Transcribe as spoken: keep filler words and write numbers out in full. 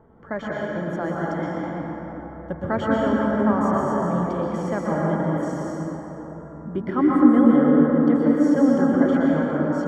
Pressure inside the tank. The pressure building process may take several minutes. Become familiar with the different cylinder pressure buildings